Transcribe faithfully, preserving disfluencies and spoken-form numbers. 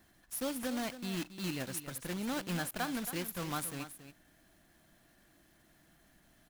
создано и или распространено иностранным средством массовой